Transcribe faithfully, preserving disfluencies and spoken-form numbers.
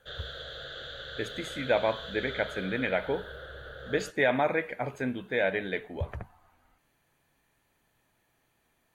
Pestizida bat debekatzen denerako, beste hamarrek hartzen dute haren lekua.